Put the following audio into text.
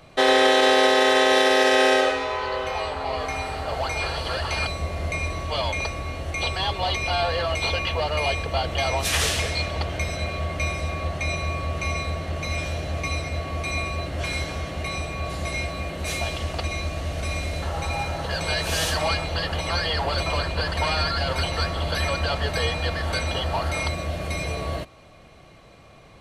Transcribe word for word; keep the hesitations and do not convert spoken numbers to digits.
Well, spam late power here on six rudder, like the back out on six. Thank you. M X A one six three, west on six rudder, got a restricted signal W B, give me fifteen more.